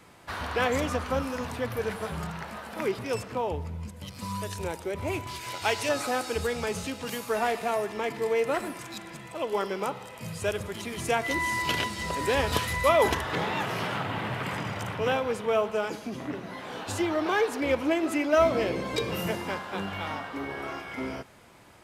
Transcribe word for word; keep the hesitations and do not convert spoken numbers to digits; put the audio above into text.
Now here's a fun little trick with a bu- Oh, he feels cold. That's not good. Hey, I just happened to bring my super duper high powered microwave oven. I'll warm him up, set it for two seconds, and then, whoa! Well, that was well done. She reminds me of Lindsay Lohan.